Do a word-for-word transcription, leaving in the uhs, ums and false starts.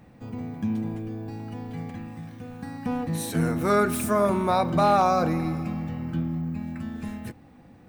Severed from my body,